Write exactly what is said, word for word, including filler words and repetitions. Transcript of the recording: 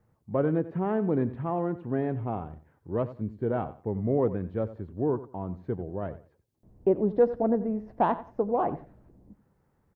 But in a time when intolerance ran high, Rustin stood out for more than just his work on civil rights. It was just one of these facts of life.